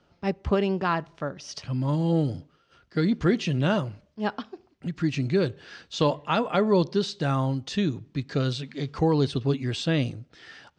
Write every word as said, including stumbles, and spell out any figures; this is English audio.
By putting God first. Come on. Girl, you preaching now. Yeah. You're preaching good. So I, I wrote this down too, because it, it correlates with what you're saying.